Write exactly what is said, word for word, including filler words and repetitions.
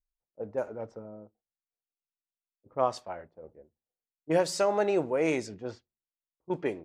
A that's a, a Crossfire token. You have so many ways of just pooping